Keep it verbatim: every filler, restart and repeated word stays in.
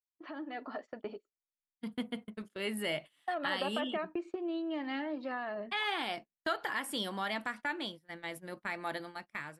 um negócio desse. Pois é. Ah, mas dá pra ter Aí, uma piscininha, né? Já. é, total, assim, eu moro em apartamento, né? Mas meu pai mora numa casa